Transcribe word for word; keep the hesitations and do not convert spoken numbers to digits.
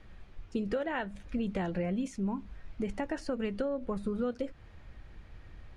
Pintora adscrita al realismo, destaca sobre todo por sus dotes